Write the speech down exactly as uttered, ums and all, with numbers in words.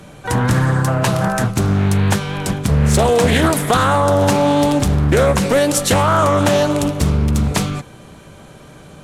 So you found your Prince Charming.